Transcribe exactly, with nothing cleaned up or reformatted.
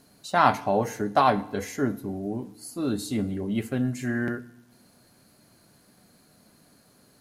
夏朝时大禹的氏族姒姓有一分支。